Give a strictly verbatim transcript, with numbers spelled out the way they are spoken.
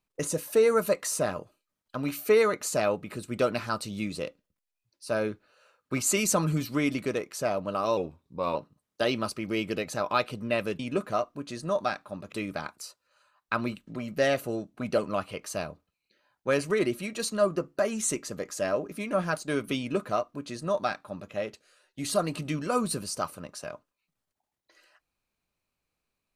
It's a fear of Excel, and we fear Excel because we don't know how to use it. So we see someone who's really good at Excel and we're like, oh, well, they must be really good at Excel. I could never do lookup, which is not that complex, do that. And we, we therefore, we don't like Excel. Whereas really, if you just know the basics of Excel, if you know how to do a V lookup, which is not that complicated, you suddenly can do loads of stuff in Excel.